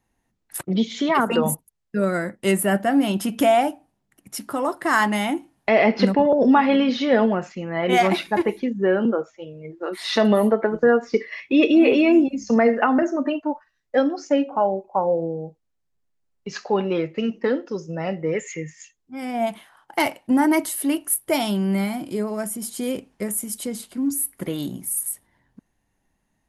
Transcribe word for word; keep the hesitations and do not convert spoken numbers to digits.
Viciado. Defensor, exatamente. E quer te colocar, né? É, é No... tipo uma religião, assim, né? Eles vão te É. catequizando, assim, eles vão te chamando até você assistir. E, e, e é isso, mas ao mesmo tempo, eu não sei qual, qual escolher. Tem tantos, né, desses. É, é, na Netflix tem, né? Eu assisti, eu assisti acho que uns três.